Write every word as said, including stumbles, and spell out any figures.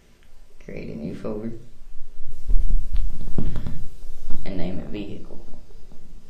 Create a new folder and name it vehicle.